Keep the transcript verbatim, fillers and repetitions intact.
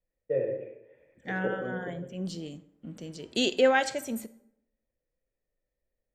É só Ah, compra. entendi, entendi. E eu acho que assim,